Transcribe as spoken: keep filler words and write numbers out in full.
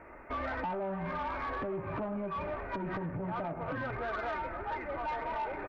ale to jest koniec tej konfrontacji.